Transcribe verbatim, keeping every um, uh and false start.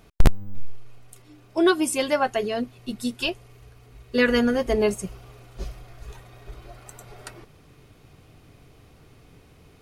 Un oficial de batallón, Iquique, le ordenó detenerse.